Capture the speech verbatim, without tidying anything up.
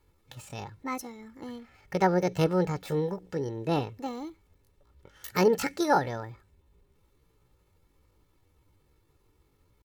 했어요. 맞아요. 네. 그러다 보니까 대부분 다 중국 분인데 네. 아니면 찾기가 어려워요.